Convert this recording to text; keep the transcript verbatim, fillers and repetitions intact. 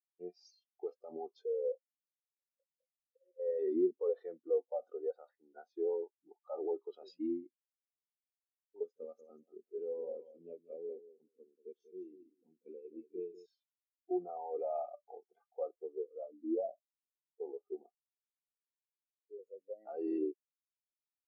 es cuesta mucho eh, ir, por ejemplo, cuatro días al gimnasio, buscar huecos así, cuesta bastante, pero al fin y al cabo es comprometerse y aunque le dediques una hora o tres cuartos de hora al día, todo suma. Ahí